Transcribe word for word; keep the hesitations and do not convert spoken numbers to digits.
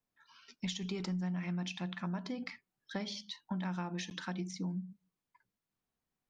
Er studierte in seiner Heimatstadt Grammatik, Recht und arabische Tradition.